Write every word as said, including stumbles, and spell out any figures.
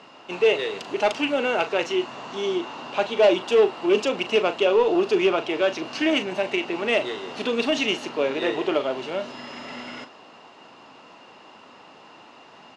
인데 예, 예. 다 풀면은 아까 같이 이 바퀴가 이쪽 왼쪽 밑에 바퀴하고 오른쪽 위에 바퀴가 지금 풀려 있는 상태이기 때문에 예, 예. 구동에 손실이 있을 거예요. 그다음에 예, 못 올라가 보시면